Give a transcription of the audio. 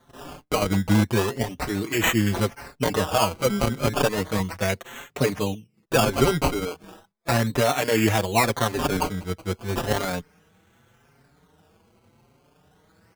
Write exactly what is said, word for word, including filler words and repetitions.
gotten deeper into issues of mental health and, and, and some of the things that Plainville dives into. And uh, I know you had a lot of conversations with, with Miz Hannah